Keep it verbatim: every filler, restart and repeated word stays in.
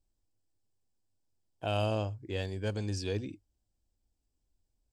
اه يعني ده بالنسبة لي.